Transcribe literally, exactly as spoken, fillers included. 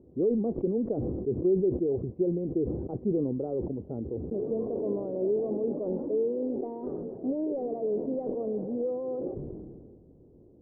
Y hoy más que nunca, después de que oficialmente ha sido nombrado como santo. Me siento, como le digo, muy contenta, muy agradecida con Dios.